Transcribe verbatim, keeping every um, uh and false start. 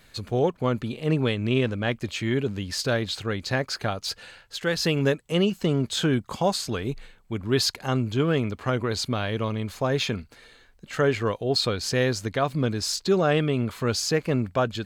Support won't be anywhere near the magnitude of the Stage three tax cuts, stressing that anything too costly would risk undoing the progress made on inflation. The Treasurer also says the government is still aiming for a second budget